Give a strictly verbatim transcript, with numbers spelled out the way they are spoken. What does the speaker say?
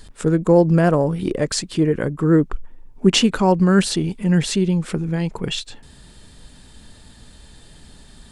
For the gold medal, he executed a group, which he called Mercy, interceding for the vanquished.